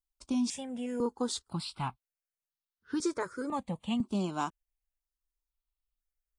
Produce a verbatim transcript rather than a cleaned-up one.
天心流をこしっこした。藤田文元検定は、